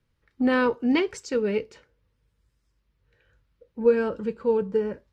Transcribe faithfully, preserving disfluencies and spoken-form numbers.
Now next to it we'll record the